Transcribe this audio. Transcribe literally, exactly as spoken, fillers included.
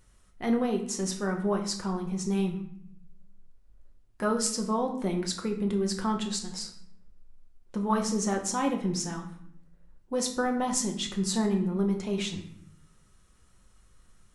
and waits as for a voice calling his name. Ghosts of old things creep into his consciousness. The voices outside of himself whisper a message concerning the limitation.